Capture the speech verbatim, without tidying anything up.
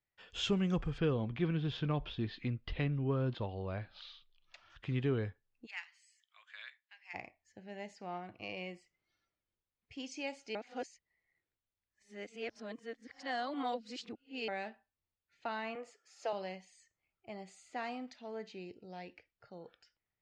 Summing up a film, giving us a synopsis in ten words or less. Can you do it? Yes. Okay. Okay, so for this one is P T S D finds solace in a Scientology-like cult.